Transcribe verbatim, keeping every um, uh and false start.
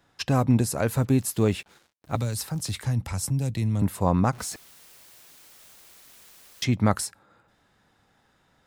Buchstaben des Alphabets durch, aber es fand sich kein passender, den man vor Max schied. Max.